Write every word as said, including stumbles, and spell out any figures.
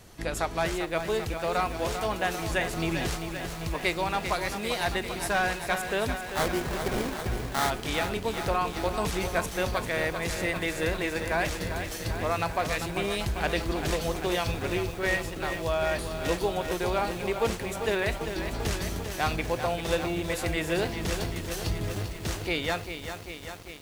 kat supplier ke apa, kita orang potong dan design sendiri. Okey, korang nampak kat sini ada tulisan custom Audi Q tiga. Ah, okey, yang ni pun kita orang potong sendiri custom pakai mesin laser, laser cut. Korang nampak kat sini ada grup-grup motor yang request nak buat logo motor dia orang. Ini pun kristal eh yang dipotong melalui mesin laser. Okey, yang okey, yang okey, yang okey.